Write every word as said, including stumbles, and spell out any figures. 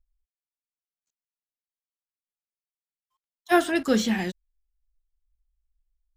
对啊，所以可惜还是